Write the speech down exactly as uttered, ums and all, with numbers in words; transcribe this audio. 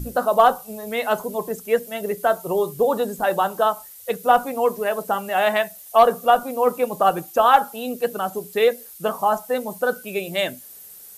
इंतखाबात में अस्कुत notice case में गुज़िश्ता रोज दो जज साहिबान का इख्तिलाफी नोट जो है वो सामने आया है और इख्तिलाफी नोट के मुताबिक चार तीन के तनासुब से दरखास्तें मुस्तरद की गई हैं।